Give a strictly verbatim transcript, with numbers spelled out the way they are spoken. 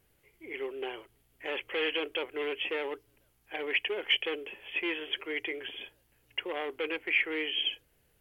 Ilunnaut. As President of Nunatsiavut, I wish to extend season's greetings to our beneficiaries